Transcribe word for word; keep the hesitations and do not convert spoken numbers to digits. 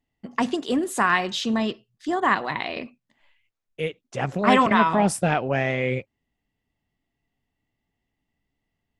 I think inside she might feel that way. It definitely I don't came know. across that way.